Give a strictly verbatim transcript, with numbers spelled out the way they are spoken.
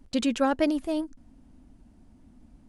Did you drop anything?